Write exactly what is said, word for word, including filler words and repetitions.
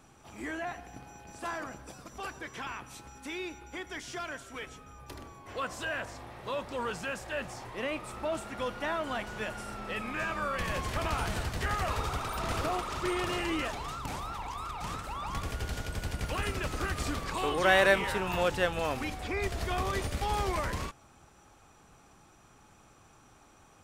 You hear that? Sirens! Fuck the cops! T, hit the shutter switch! What's this? Local resistance? It ain't supposed to go down like this. It never is! Come on! Go! Don't be an idiot! Blame the pricks who called you here! We keep going forward!